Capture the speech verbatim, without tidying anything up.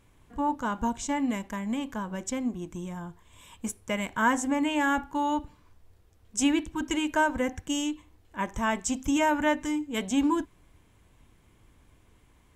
पापों का भक्षण न करने का वचन भी दिया। इस तरह आज मैंने आपको जीवित पुत्री का व्रत की अर्थात जितिया व्रत या जिमूत